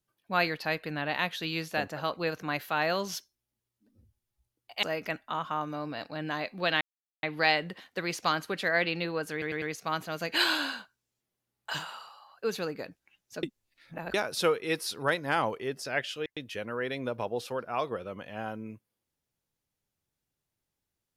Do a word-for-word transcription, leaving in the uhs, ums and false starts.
While you're typing that, I actually use that to help with my files. It's like an aha moment when I when I, I read the response, which I already knew was a re- response, and I was like, oh, it was really good. So that, yeah, so it's right now it's actually generating the bubble sort algorithm, and